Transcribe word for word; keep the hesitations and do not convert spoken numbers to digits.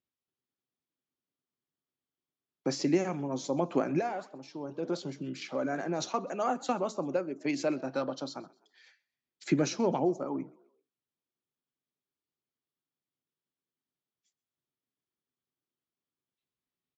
بس ليها منظمات وان لا اصلا مش هو انت بس مش مش هو انا انا اصحاب انا واحد صاحبي اصلا مدرب فريق سله تحت اربعتاشر سنه في مشهوره معروفه قوي.